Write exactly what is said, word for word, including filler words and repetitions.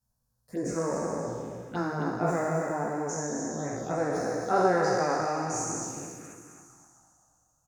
control um, of our bodies and like others, others of our bodies.